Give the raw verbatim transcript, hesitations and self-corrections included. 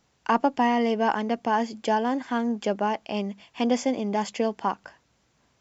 Upper Paya Lebar Underpass Jalan Hang Jebat and Henderson Industrial Park